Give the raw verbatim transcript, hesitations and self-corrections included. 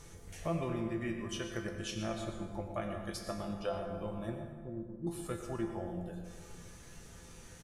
Quando un individuo cerca di avvicinarsi ad un compagno che sta mangiando, ne uffa e furibonde.